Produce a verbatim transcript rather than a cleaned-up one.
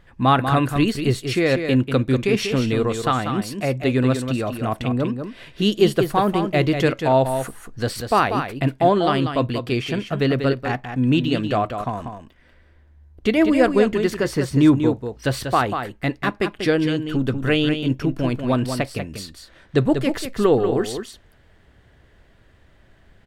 Mark Humphreys is Chair in Computational Neuroscience at the University of Nottingham. He is the founding editor of The Spike, an online publication available at medium dot com. Today we are going to discuss his new book, The Spike, an epic journey through the brain in two point one seconds. The book explores